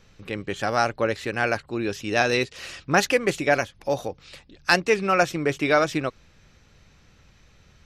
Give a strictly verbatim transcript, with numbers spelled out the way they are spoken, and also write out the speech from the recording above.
que empezaba a coleccionar las curiosidades, más que investigarlas, ojo, antes no las investigaba, sino